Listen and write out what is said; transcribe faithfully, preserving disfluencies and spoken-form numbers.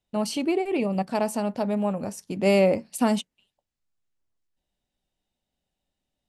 のしびれるような辛さの食べ物が好きで、山椒。